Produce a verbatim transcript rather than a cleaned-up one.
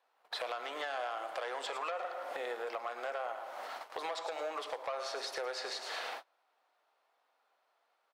O sea, la niña traía un celular eh, de la manera pues más común. Los papás este, a veces